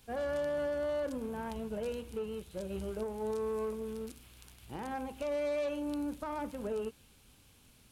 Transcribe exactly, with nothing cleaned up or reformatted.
and I've lately sailed on, and I came far away.